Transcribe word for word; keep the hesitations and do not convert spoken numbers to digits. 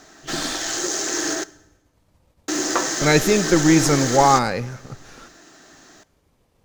And I think the reason why